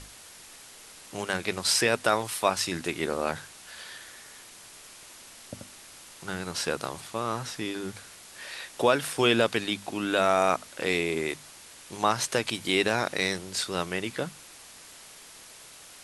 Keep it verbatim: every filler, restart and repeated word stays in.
Una que no sea tan fácil te quiero dar. Una que no sea tan fácil. ¿Cuál fue la película eh, más taquillera en Sudamérica?